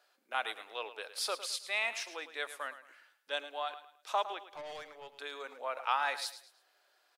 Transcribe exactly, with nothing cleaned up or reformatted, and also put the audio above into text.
not even a little bit, substantially different than what public polling will do and what I